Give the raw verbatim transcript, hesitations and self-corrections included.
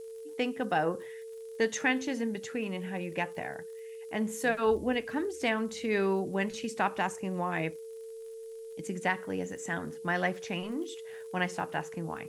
think about the trenches in between and how you get there. And so when it comes down to when she stopped asking why, it's exactly as it sounds. My life changed when I stopped asking why.